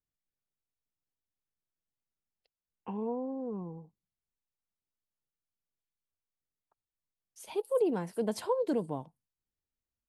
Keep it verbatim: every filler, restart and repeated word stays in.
어, 새부리 마스크? 나 처음 들어봐.